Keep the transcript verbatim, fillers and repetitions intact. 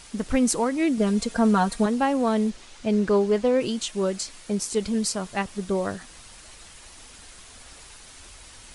The prince ordered them to come out one by one and go whither each would, and stood himself at the door.